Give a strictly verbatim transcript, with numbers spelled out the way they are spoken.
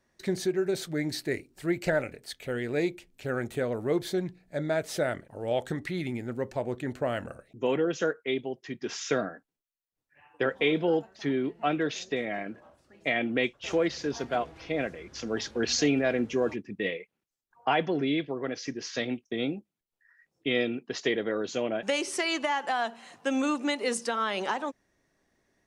Considered a swing state. Three candidates, Kari Lake, Karen Taylor Robeson, and Matt Salmon, are all competing in the Republican primary. Voters are able to discern. They're able to understand and make choices about candidates. And we're, we're seeing that in Georgia today. I believe we're going to see the same thing in the state of Arizona. They say that uh, the movement is dying. I don't